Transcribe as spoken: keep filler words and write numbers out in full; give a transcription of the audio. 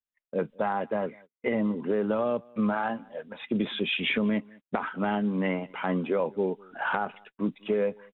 بعد از انقلاب من مثل بیست و ششم بهمن پنجاه و هفت بود که